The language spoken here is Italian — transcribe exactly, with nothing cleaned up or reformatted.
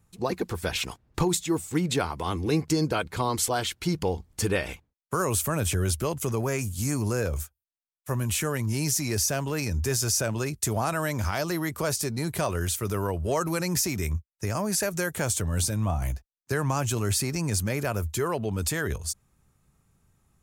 like a professional. Post your free job on linkedin dot com slash people today. Burrow's furniture is built for the way you live. From ensuring easy assembly and disassembly to honoring highly requested new colors for their award-winning seating, they always have their customers in mind. Their modular seating is made out of durable materials.